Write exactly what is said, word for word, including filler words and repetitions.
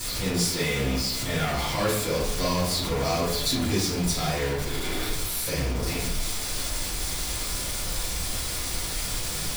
and stands, and our heartfelt thoughts go out to his entire family.